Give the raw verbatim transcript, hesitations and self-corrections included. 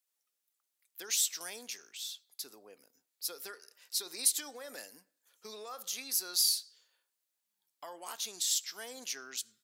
They're strangers to the women. So, so these two women who love Jesus are watching strangers